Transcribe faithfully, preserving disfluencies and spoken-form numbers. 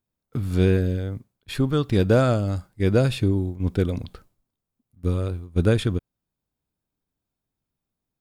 ושוברט ידע, ידע שהוא נוטה למות. ודאי שב...